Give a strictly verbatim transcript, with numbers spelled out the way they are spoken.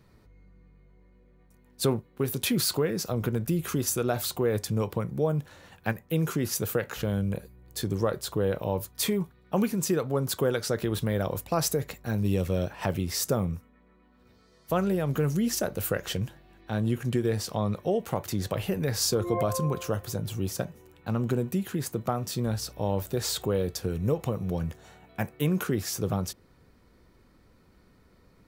So with the two squares, I'm going to decrease the left square to zero point one and increase the friction to the right square of two. And we can see that one square looks like it was made out of plastic and the other heavy stone. Finally, I'm going to reset the friction, and you can do this on all properties by hitting this circle button, which represents reset. And I'm going to decrease the bounciness of this square to zero point one and increase the bounciness.